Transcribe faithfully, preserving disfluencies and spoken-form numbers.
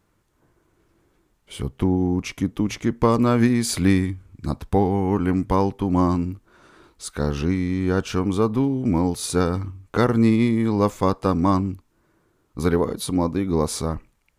Все тучки, тучки понависли, над полем пал туман. Скажи, о чем задумался Корнилов атаман? Заливаются молодые голоса.